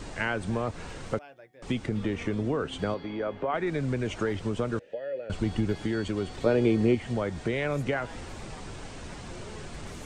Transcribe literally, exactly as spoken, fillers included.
asthma, the condition worse. Now, the uh, Biden administration was under fire last week due to fears it was planning a nationwide ban on gas.